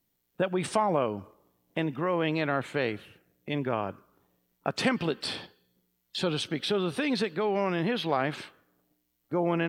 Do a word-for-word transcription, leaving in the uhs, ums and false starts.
that we follow in growing in our faith in God. A template, so to speak. So the things that go on in his life go on in